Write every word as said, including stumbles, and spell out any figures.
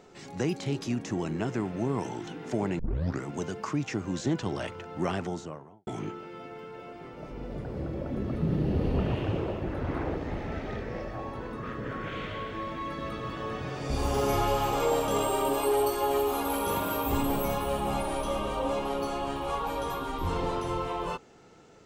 They take you to another world for an encounter with a creature whose intellect rivals our own.